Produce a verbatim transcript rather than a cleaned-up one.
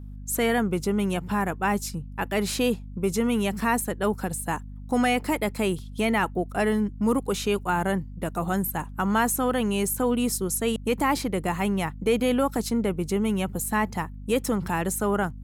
sai ran bijimin ya fara ɓaci. A ƙarshe bijimin ya kasa ɗaukarsa kuma ya kaɗa kai yana ƙoƙarin murƙushe ƙwaron da ƙahonsa, amma sauran ya yi sauri sosai ya tashi daga hanya daidai lokacin da bijimin ya fusata ya tunkari sauran.